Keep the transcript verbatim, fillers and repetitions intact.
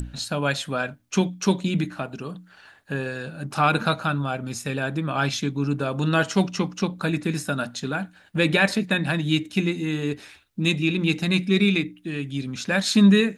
Savaş var. Çok çok iyi bir kadro. Ee, Tarık Akan var mesela, değil mi? Ayşe Guruda. Bunlar çok çok çok kaliteli sanatçılar ve gerçekten hani yetkili, e, ne diyelim, yetenekleriyle e, girmişler. Şimdi